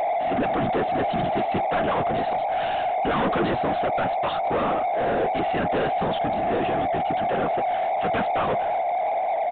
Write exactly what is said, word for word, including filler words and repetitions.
C'est de la politesse, la civilité, c'est pas de la reconnaissance. La reconnaissance, ça passe par quoi euh, et c'est intéressant ce que disait Jérémy Pelletier tout à l'heure, ça, ça passe par